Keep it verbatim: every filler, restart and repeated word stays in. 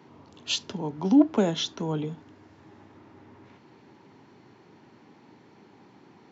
что глупая что ли